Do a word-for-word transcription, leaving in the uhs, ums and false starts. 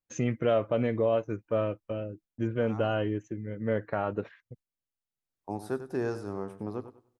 assim, para negócios, para desvendar Ah, aí esse mer- mercado. com certeza, eu acho que a mesma coisa.